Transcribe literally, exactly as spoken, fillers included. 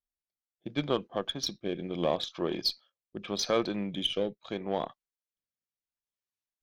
He did not participate in the last race, which was held in Dijon-Prenois.